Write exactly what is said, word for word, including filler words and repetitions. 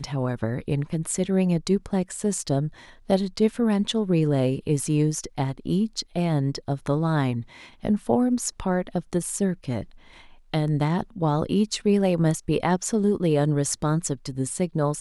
however, in considering a duplex system that a differential relay is used at each end of the line and forms part of the circuit, and that while each relay must be absolutely unresponsive to the signals